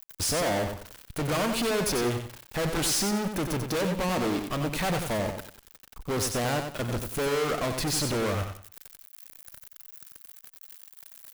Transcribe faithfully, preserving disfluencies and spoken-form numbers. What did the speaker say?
Saul, the Don Quixote, had perceived that the dead body on the catafalque was that of the fair Altisidora.